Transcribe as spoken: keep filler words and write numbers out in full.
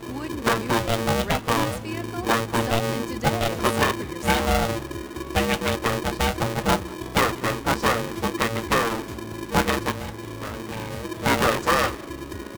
Wouldn't you be wrecking this vehicle? Stop in today and see for yourself.